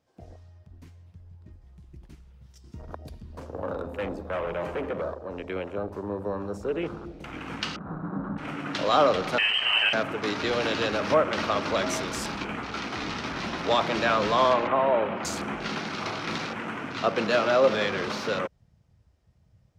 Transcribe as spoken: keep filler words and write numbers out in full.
One of the things you probably don't think about when you're doing junk removal in the city, a lot of the time you have to be doing it in apartment complexes, walking down long halls, up and down elevators, so